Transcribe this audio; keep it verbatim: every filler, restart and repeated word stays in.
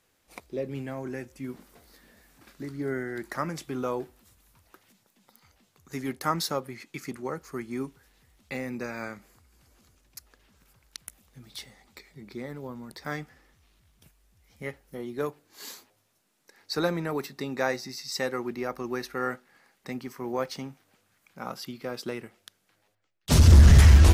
let me know. Let you leave your comments below. Leave your thumbs up if, if it worked for you. And uh, let me check again one more time. Yeah, there you go. So let me know what you think, guys. This is Cedar with the Apple Whisperer. Thank you for watching. I'll see you guys later.